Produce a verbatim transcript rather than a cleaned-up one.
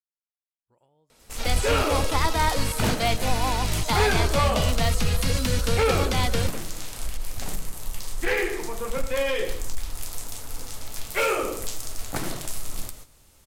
私がかばうすべてあなたには沈むことなど